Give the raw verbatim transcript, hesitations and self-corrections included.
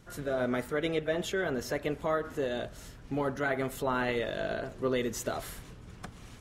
The, my threading adventure, and the second part, uh, more Dragonfly uh, related stuff.